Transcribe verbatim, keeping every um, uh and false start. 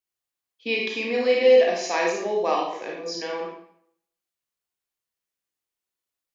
He accumulated a sizable wealth and was known